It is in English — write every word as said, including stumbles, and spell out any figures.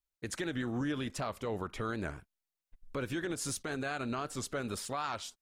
it's going to be really tough to overturn that. But if you're going to suspend that and not suspend the slash,